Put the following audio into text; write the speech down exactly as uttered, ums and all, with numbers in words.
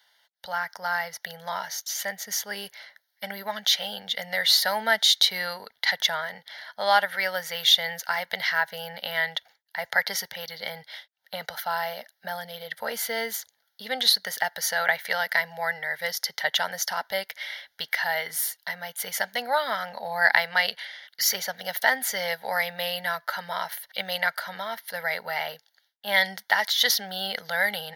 Black lives being lost senselessly, and we want change, and there's so much to touch on. A lot of realizations I've been having, and I participated in Amplify Melanated Voices. Even just with this episode, I feel like I'm more nervous to touch on this topic because I might say something wrong, or I might say something offensive, or I may not come off, it may not come off the right way. And that's just me learning